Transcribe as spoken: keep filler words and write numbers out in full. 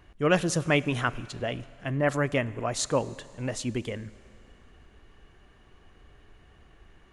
Your letters have made me happy today, and never again will I scold unless you begin.